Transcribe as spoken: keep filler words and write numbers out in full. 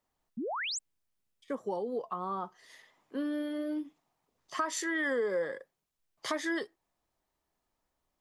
是活物啊。嗯，它是它是